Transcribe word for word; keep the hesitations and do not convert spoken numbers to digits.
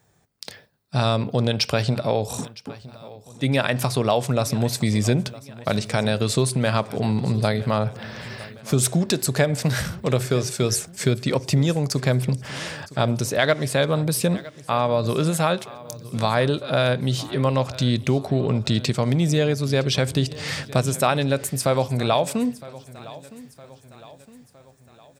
Ähm, und entsprechend auch, entsprechend auch Dinge einfach so laufen lassen muss, wie sie sind, weil ich keine Ressourcen mehr habe, um, um sage ich mal, fürs Gute zu kämpfen oder fürs, fürs, für die Optimierung zu kämpfen. Ähm, das ärgert mich selber ein bisschen, aber so ist es halt, weil äh, mich immer noch die Doku und die T V-Miniserie so sehr beschäftigt. Was ist da in den letzten zwei Wochen gelaufen?